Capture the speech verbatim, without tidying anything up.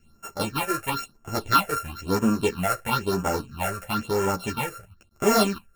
another hypothesis, whether you get knocked over by non-control observation. And